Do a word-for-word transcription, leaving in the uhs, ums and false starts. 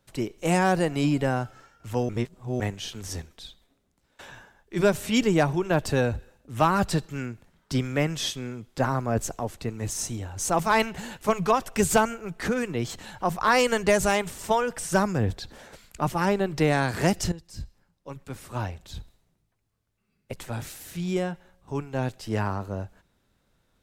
auf die Erde nieder, wo Menschen sind. Über viele Jahrhunderte warteten die Menschen damals auf den Messias, auf einen von Gott gesandten König, auf einen, der sein Volk sammelt, auf einen, der rettet und befreit. Etwa vierhundert Jahre